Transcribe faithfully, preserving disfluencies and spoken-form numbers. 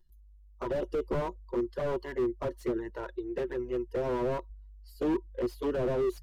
Arartekoa kontraboteri inpartzial eta independentea bada, zu ez zura erabiltzen.